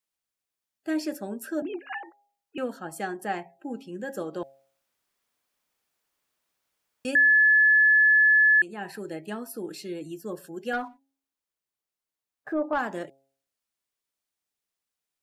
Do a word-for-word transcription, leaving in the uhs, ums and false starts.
但是从侧面又好像在不停地走动。亚述的雕塑是一座浮雕，刻画的